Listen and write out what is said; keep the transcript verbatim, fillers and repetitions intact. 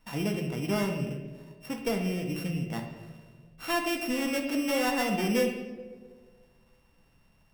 달려든다 이런 속단을 있습니다. 학의 교육을 끝내야 할 내내